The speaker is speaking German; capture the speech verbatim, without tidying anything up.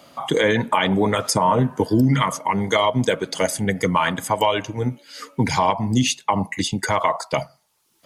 Die aktuellen Einwohnerzahlen beruhen auf Angaben der betreffenden Gemeindeverwaltungen und haben nicht amtlichen Charakter.